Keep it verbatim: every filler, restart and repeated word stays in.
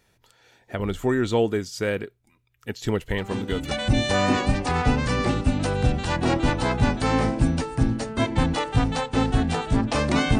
And when he was four years old, they said it's too much pain for him to go through.